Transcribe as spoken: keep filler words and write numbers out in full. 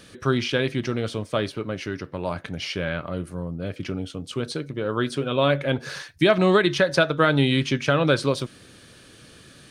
Appreciate it. If you're joining us on Facebook, make sure you drop a like and a share over on there. If you're joining us on Twitter, give it a retweet and a like. And if you haven't already checked out the brand new YouTube channel, there's lots of